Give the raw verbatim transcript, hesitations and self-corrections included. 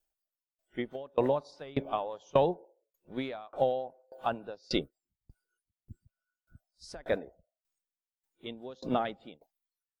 before the Lord saved our soul, we are all under sin. Secondly, in verse nineteen,